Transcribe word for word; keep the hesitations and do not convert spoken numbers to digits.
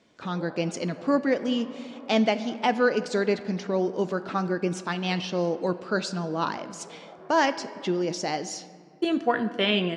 congregants inappropriately, and that he ever exerted control over congregants' financial or personal lives. But, Julia says, the important thing